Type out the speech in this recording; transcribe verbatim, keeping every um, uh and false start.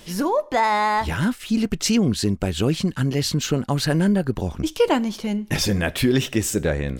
Super. Ja, viele Beziehungen sind bei solchen Anlässen schon auseinandergebrochen. Ich gehe da nicht hin. Also natürlich gehst du da hin.